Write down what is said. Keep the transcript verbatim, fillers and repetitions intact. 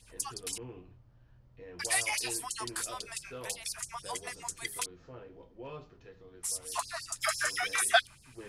and to the moon. And while in, in and of itself, that wasn't particularly funny. What was particularly funny was that it, when